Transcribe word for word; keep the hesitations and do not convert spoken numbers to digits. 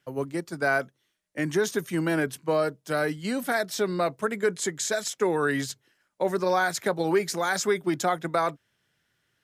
We'll get to that in just a few minutes, but uh, you've had some uh, pretty good success stories over the last couple of weeks. Last week we talked about